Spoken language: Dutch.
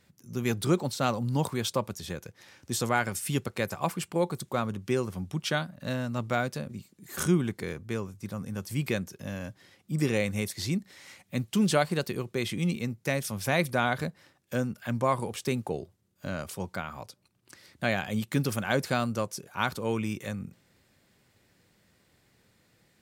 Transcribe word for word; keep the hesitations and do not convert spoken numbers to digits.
er weer druk ontstaan om nog weer stappen te zetten. Dus er waren vier pakketten afgesproken. Toen kwamen de beelden van Bucha uh, naar buiten. Die gruwelijke beelden die dan in dat weekend uh, iedereen heeft gezien. En toen zag je dat de Europese Unie in tijd van vijf dagen een embargo op steenkool uh, voor elkaar had. Nou ja, en je kunt ervan uitgaan dat aardolie en